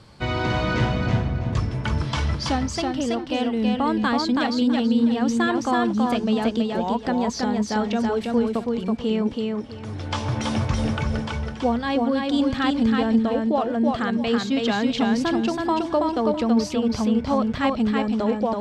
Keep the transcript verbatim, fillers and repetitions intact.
上星期六嘅聯邦大選入面，仍然有三個議席未有結果，今日上晝將會恢復點票。王毅會見太平洋島國論壇秘書長，重申中方高度重視同太平洋島國